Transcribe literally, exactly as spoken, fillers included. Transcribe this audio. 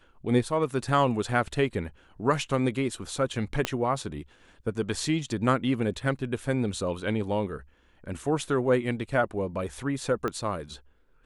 when they saw that the town was half taken, rushed on the gates with such impetuosity that the besieged did not even attempt to defend themselves any longer, and forced their way into Capua by three separate sides.